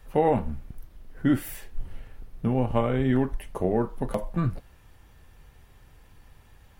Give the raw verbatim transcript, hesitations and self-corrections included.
Få, huff, nå har jeg gjort kål på katten.